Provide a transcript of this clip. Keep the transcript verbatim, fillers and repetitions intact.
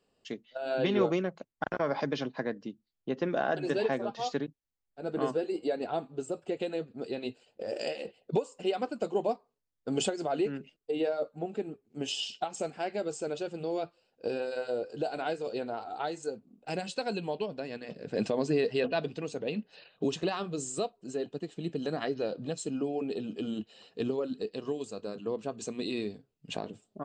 ماشي. بيني ايوه. وبينك انا ما بحبش الحاجات دي، يتم اقدم بالنسبه لي حاجه بصراحه، وتشتري. انا بالنسبه اه. لي يعني عم بالظبط كده كان يعني آه، بص هي عامه تجربه، مش هكذب عليك. امم. هي ممكن مش احسن حاجه، بس انا شايف ان هو آه، لا انا عايز يعني عايز انا هشتغل للموضوع ده يعني. انت فاهم قصدي؟ هي هي اتباع ب مئتين وسبعين، وشكلها عامل بالظبط زي الباتيك فيليب اللي انا عايزه، بنفس اللون ال- ال- اللي هو ال- الروزه ده، اللي هو مش عارف بيسميه ايه، مش عارف.